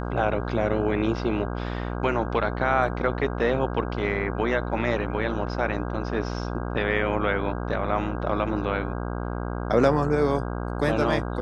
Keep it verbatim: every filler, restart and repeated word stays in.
Claro, claro, buenísimo. Bueno, por acá creo que te dejo porque voy a comer, voy a almorzar, entonces te veo luego, te hablamos, te hablamos luego. Hablamos luego. Cuéntame. Bueno.